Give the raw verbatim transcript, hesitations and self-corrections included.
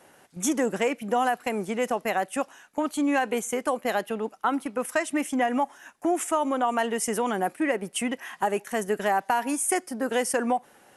dix degrés. Et puis dans l'après-midi, les températures continuent à baisser. Température donc un petit peu fraîche, mais finalement conforme au normal de saison. On n'en a plus l'habitude, avec treize degrés à Paris, sept degrés seulement